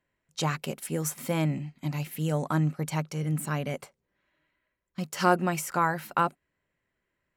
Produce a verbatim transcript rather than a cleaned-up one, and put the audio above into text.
jacket feels thin, and I feel unprotected inside it. I tug my scarf up